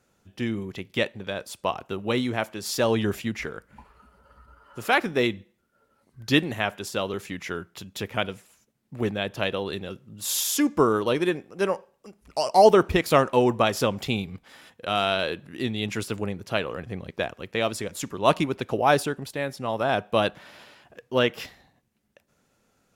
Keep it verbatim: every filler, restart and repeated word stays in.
do to get into that spot, the way you have to sell your future. The fact that they didn't have to sell their future to, to kind of win that title in a super, like they didn't, they don't, all their picks aren't owed by some team uh, in the interest of winning the title or anything like that. Like they obviously got super lucky with the Kawhi circumstance and all that, but like